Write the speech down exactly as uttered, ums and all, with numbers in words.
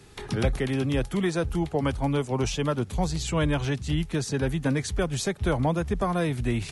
La Calédonie a tous les atouts pour mettre en œuvre le schéma de transition énergétique. C'est l'avis d'un expert du secteur mandaté par l'A F D.